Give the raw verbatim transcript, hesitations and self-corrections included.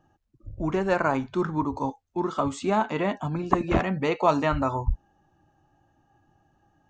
Urederra iturburuko ur-jauzia ere amildegiaren beheko aldean dago.